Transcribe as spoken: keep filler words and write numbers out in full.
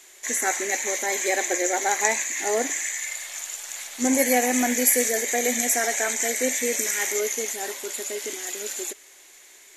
सात मिनट होता है, ग्यारह बजे वाला है। और मंदिर जा रहे हैं, मंदिर से जल्दी पहले ही सारा काम करके फिर नहा धो के झाड़ू पोछा करके नहा धो के